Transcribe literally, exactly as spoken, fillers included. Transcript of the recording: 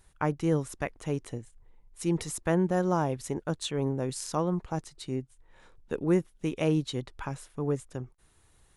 ideal spectators, seem to spend their lives in uttering those solemn platitudes that with the aged pass for wisdom.